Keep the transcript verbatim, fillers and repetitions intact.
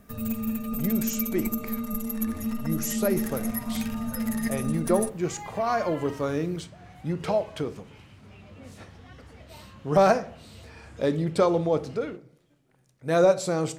You speak, you say things, and you don't just cry over things, you talk to them. Right? And you tell them what to do. Now that sounds